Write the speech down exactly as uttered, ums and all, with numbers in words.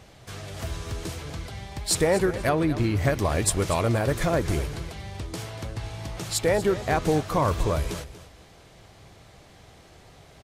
Standard L E D headlights with automatic high beam. Standard Apple CarPlay.